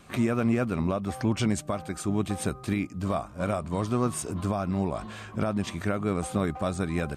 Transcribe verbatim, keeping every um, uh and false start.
jedan jedan, Mladost Lučani, Spartak Subotica tri dva, Rad Voždovac dva nula, Radnički Kragujevac Novi Pazar jedan